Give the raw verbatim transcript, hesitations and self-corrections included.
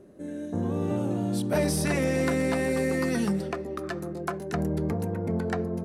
Spacing